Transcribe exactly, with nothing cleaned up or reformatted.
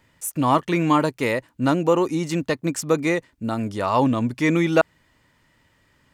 Snorkelling ಮಾಡಕ್ಕೆ ನಂಗ್ ಬರೋ ಈಜಿನ್ ಟೆಕ್ನಿಕ್ಸ್ ಬಗ್ಗೆ ನಂಗ್ ಯಾವ್ ನಂಬ್ಕೆನೂ ಇಲ್ಲ.